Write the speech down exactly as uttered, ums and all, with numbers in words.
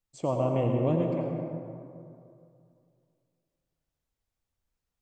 funcionar melhor, né, cara?